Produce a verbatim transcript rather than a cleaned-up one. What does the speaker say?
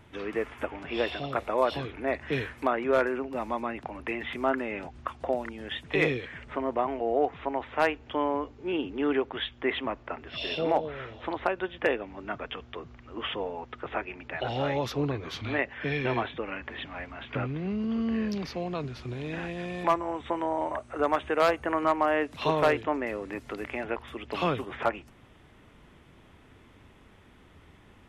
上でったこの被害者の方はですね、はいええまあ、言われるがままにこの電子マネーを購入して、ええ、その番号をそのサイトに入力してしまったんですけれども、そのサイト自体がもうなんかちょっと嘘とか詐欺みたいなサイトで、ね、そうなんですね、ええ、騙し取られてしまいましたということで、そうなんですね、まあ、あのその騙してる相手の名前とサイト名をネットで検索するともうすぐ詐欺、はい